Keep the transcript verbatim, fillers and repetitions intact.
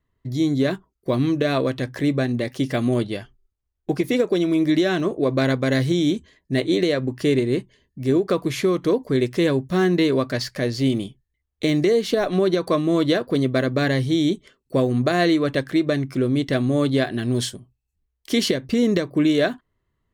Jinja kwa muda wa takriban dakika moja. Ukifika kwenye mwingiliano wa barabara hii na ile ya Bukerere, geuka kushoto kuelekea upande wa kaskazini. Endesha moja kwa moja kwenye barabara hii kwa umbali wa takriban kilomita moja na nusu. Kisha pinda kulia